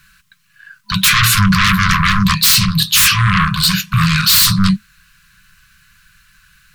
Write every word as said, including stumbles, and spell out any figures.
The dreadful gloom around it seemed charred as if by a sudden